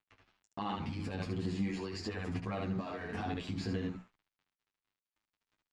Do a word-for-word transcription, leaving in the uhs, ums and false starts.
on defense, which is usually Stanford's bread and butter, and kind of keeps it in